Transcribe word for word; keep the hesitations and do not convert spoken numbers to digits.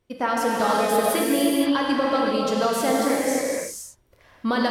one thousand dollars sa Sydney at iba pang regional centers. Malaki